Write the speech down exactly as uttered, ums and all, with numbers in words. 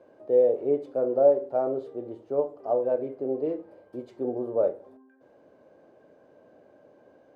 эч кандай тааныш билиш жок, алгоритмди эч ким бузбайт.